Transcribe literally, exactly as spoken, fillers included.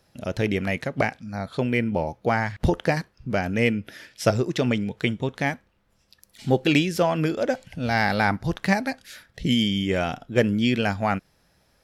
Ở thời điểm này các bạn không nên bỏ qua podcast và nên sở hữu cho mình một kênh podcast. Một cái lý do nữa đó là làm podcast á, thì uh, gần như là hoàn